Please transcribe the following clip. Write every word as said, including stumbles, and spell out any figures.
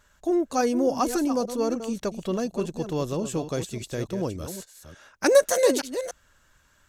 今回も朝にまつわる聞いたことない古事ことわざを紹介していきたいと思います。あなたの